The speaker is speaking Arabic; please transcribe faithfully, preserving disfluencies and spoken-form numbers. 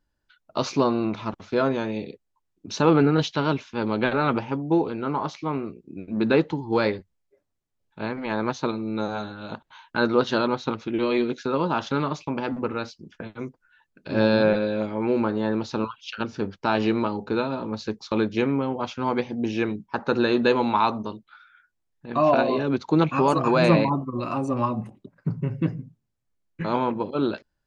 اصلا حرفيا يعني بسبب ان انا اشتغل في مجال انا بحبه، ان انا اصلا بدايته هوايه. فاهم يعني مثلا آه، انا دلوقتي شغال مثلا في اليو اي يو اكس دوت عشان انا اصلا بحب الرسم. فاهم؟ مم. آه عموما يعني مثلا واحد شغال في بتاع جيم او كده، ماسك صاله جيم، وعشان هو بيحب الجيم حتى تلاقيه دايما معضل. فاهم؟ اه، فهي بتكون الحوار اعظم هوايه اعظم يعني. عضل اعظم عضل. اه ما بقول لك.